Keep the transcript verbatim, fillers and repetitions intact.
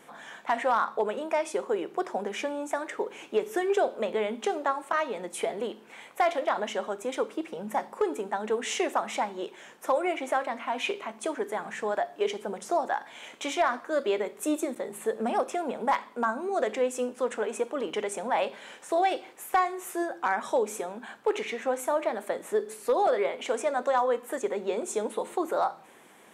他说啊，我们应该学会与不同的声音相处，也尊重每个人正当发言的权利。在成长的时候接受批评，在困境当中释放善意。从认识肖战开始，他就是这样说的，也是这么做的。只是啊，个别的激进粉丝没有听明白，盲目的追星，做出了一些不理智的行为。所谓三思而后行，不只是说肖战的粉丝，所有的人首先呢都要为自己的言行所负责。